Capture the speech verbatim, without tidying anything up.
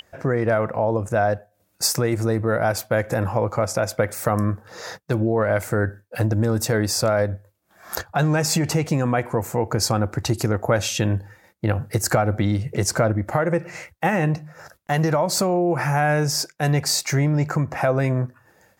separate out all of that slave labor aspect and Holocaust aspect from the war effort and the military side. Unless you're taking a micro focus on a particular question, you know, it's got to be it's got to be part of it. And and it also has an extremely compelling